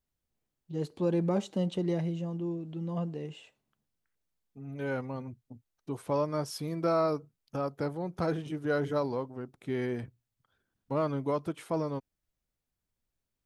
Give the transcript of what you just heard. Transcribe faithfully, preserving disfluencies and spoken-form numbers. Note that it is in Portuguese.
Já explorei bastante ali a região do, do Nordeste. É, mano, tô falando assim, dá, dá até vontade de viajar logo, velho, porque, mano, igual eu tô te falando,